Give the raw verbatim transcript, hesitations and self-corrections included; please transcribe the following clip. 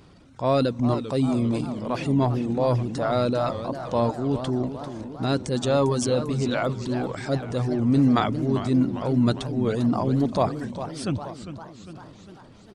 قال ابن القيم رحمه الله تعالى: الطاغوت ما تجاوز به العبد حده من معبود أو متبوع أو مطاع.